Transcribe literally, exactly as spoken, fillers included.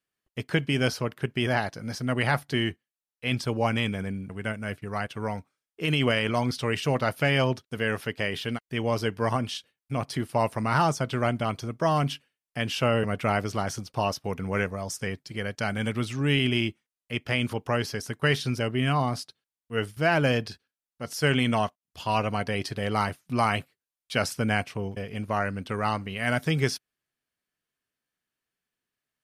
it could be this or it could be that. And they said, no, we have to enter one in and then we don't know if you're right or wrong. Anyway, long story short, I failed the verification. There was a branch not too far from my house. I had to run down to the branch and show my driver's license, passport, and whatever else there to get it done. And it was really a painful process. The questions that were being asked were valid, but certainly not part of my day-to-day life, like just the natural environment around me. And I think it's